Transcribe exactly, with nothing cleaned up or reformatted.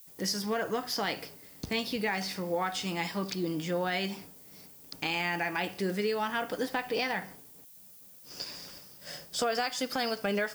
this is what it looks like. Thank you guys for watching. I hope you enjoyed. And I might do a video on how to put this back together. So I was actually playing with my Nerf